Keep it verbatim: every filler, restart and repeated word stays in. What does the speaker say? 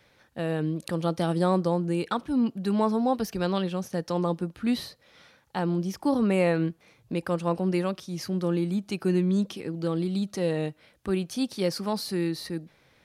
Euh, quand j'interviens dans des... un peu de moins en moins, parce que maintenant les gens s'attendent un peu plus à mon discours, mais, euh, mais quand je rencontre des gens qui sont dans l'élite économique ou dans l'élite euh, politique, il y a souvent ce, ce,